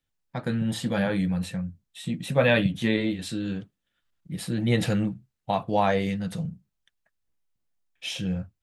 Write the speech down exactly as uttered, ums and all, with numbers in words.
它跟西班牙语蛮像，西西班牙语 J 也是也是念成 Y Y 那种。是，